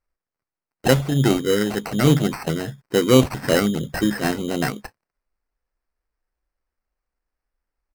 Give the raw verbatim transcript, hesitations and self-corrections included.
Justin Bieber is a Canadian singer that wrote the song in two thousand eight.